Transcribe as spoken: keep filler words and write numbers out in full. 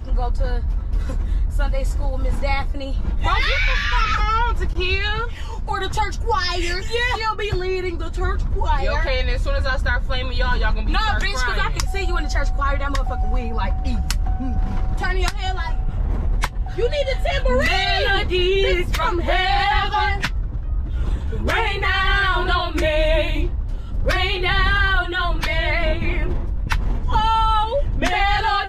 can go to Sunday school with Miss Daphne. Bro, get the fuck on, Takia. Or the church choir. Yeah. She'll be leading the church choir. Yeah, okay, and as soon as I start flaming y'all, y'all gonna be No, bitch, because I can see you in the church choir. That motherfucking wig like, e. Mm. Turning your head like, you need a tambourine. Melodies from heaven. Rain down on me. Rain down on me. Oh, melody.